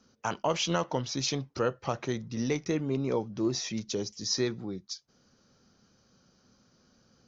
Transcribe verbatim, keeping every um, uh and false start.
An optional Competition Prep package deleted many of those features to save weight.